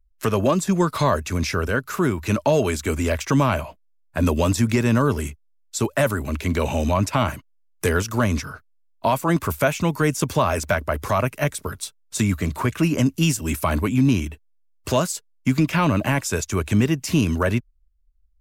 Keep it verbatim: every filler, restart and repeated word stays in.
For the ones who work hard to ensure their crew can always go the extra mile, and the ones who get in early so everyone can go home on time, there's Grainger, offering professional-grade supplies backed by product experts so you can quickly and easily find what you need. Plus, you can count on access to a committed team ready.